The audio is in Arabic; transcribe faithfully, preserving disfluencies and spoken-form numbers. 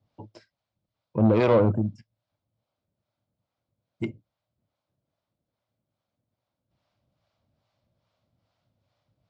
ولا ايه رأيك انت؟ إيه؟